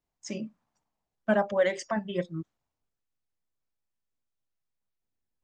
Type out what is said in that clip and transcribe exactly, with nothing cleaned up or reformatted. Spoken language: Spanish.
¿sí? Para poder expandirnos.